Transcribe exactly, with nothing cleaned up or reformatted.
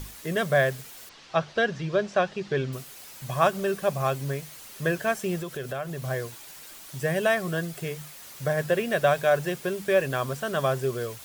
इन बैदि अख़्तर जीवन साखी फ़िल्म भाग मिल्खा भाग में मिल्खा सिंह जो किरदारु निभायो, जंहिं लाइ हुननि खे बहितरीन अदाकार जे फ़िल्मफेयर इनाम सां नवाज़ियो वियो।